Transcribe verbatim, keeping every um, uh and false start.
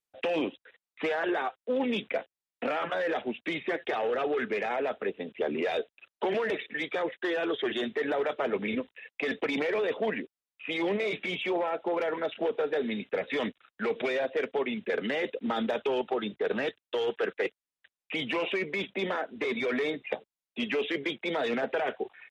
todos, sea la única rama de la justicia que ahora volverá a la presencialidad. ¿Cómo le explica a usted a los oyentes, Laura Palomino, que el primero de julio, si un edificio va a cobrar unas cuotas de administración, lo puede hacer por internet, manda todo por internet, todo perfecto? Si yo soy víctima de violencia, si yo soy víctima de un atraco,